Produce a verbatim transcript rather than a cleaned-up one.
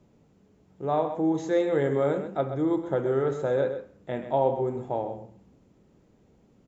Lau Poo Seng Raymond Abdul Kadir Syed and Aw Boon Haw